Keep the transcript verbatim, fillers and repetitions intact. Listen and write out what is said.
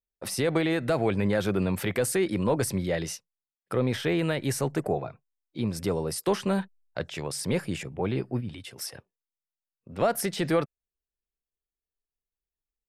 Все были довольны неожиданным фрикасе и много смеялись, кроме Шейна и Салтыкова. Им сделалось тошно, отчего смех еще более увеличился. двадцать четвёртое